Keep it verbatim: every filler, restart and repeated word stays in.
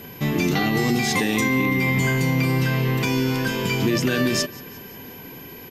and I wanna stay here. Please let me